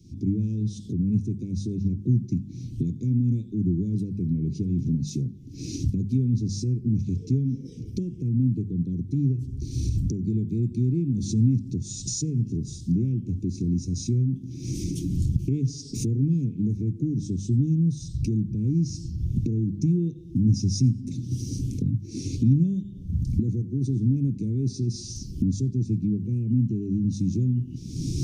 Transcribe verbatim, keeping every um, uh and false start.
privados, como en este caso es la C U T I, la Cámara Uruguaya de Tecnología de Información. Aquí vamos a hacer una gestión totalmente compartida, porque lo que queremos en estos centros de alta especialización es formar los recursos humanos que el país productivo necesita, ¿tá? Y no los recursos humanos que a veces nosotros equivocadamente desde un sillón